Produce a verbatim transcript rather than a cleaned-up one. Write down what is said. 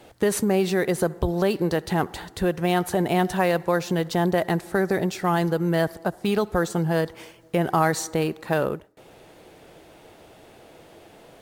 This measure is a blatant attempt to advance an anti-abortion agenda and further enshrine the myth of fetal personhood in our state code.